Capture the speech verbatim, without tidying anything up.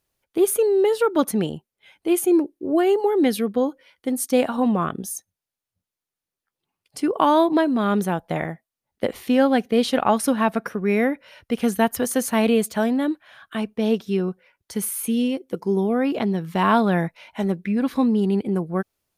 They seem miserable to me. They seem way more miserable than stay-at-home moms. To all my moms out there that feel like they should also have a career because that's what society is telling them, I beg you to see the glory and the valor and the beautiful meaning in the work